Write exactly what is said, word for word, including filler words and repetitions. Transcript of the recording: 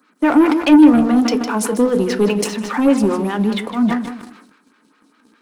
There aren't any romantic possibilities waiting to surprise you around each corner.